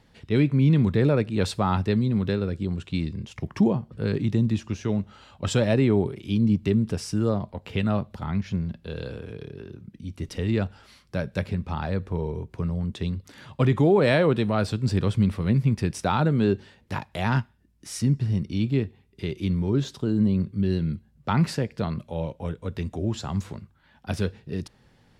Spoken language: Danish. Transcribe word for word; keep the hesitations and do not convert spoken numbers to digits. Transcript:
Det er jo ikke mine modeller, der giver svar. Det er mine modeller, der giver måske en struktur øh, i den diskussion. Og så er det jo egentlig dem, der sidder og kender branchen øh, i detaljer, der, der kan pege på, på nogle ting. Og det gode er jo, det var sådan set også min forventning til at starte med, der er simpelthen ikke øh, en modstridning mellem banksektoren og, og, og den gode samfund. Altså, øh,